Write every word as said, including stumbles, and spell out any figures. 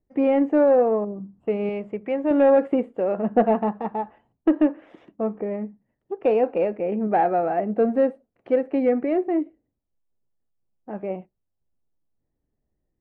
Pienso, sí, sí pienso, luego existo. Ok, ok, ok, ok, va, va, va. Entonces, ¿quieres que yo empiece? Ok.